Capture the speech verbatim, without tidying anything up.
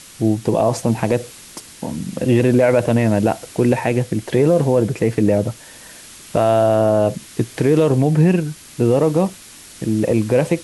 وبتبقى اصلا حاجات غير اللعبة تماما. لا، كل حاجة في التريلر هو اللي بتلاقيه في اللعبة. فالتريلر مبهر لدرجة ال- الجرافيك